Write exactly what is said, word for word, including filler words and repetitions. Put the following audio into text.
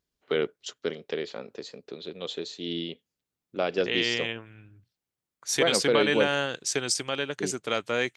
pero súper interesantes. Entonces no sé si la hayas visto. Em, si no Bueno, estoy pero mal, es igual, la, si no estoy mal, es la que sí. se trata de